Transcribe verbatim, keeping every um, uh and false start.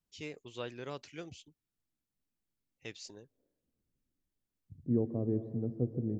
Ki uzaylıları hatırlıyor musun? Hepsini. Yok abi, hepsini nasıl hatırlayayım?